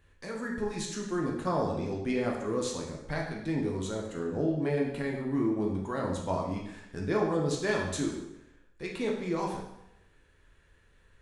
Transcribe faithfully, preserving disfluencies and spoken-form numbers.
Every police trooper in the colony will be after us like a pack of dingoes after an old man kangaroo when the ground's boggy, and they'll run us down, too. They can't be off it.